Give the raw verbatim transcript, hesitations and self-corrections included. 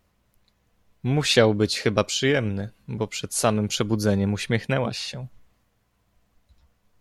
"Musiał być chyba przyjemny, bo przed samym przebudzeniem uśmiechnęłaś się."